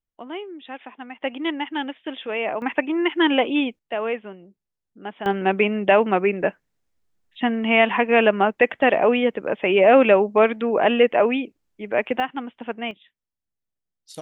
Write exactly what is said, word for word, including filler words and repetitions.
والله مش عارفة، احنا محتاجين ان احنا نفصل شوية، او محتاجين ان احنا نلاقي توازن مثلا ما بين ده وما بين ده. عشان هي الحاجة لما تكتر قوي هتبقى سيئة، ولو برضو قلت قوي يبقى كده احنا ما استفدناش.